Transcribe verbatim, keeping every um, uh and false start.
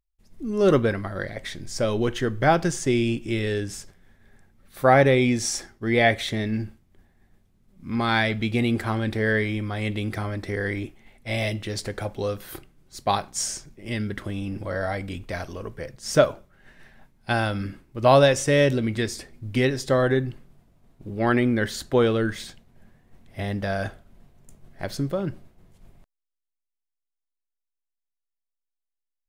a little bit of my reaction. So what you're about to see is Friday's reaction, my beginning commentary, my ending commentary, and just a couple of spots in between where I geeked out a little bit. So um, with all that said, let me just get it started. Warning, there's spoilers, and uh, have some fun.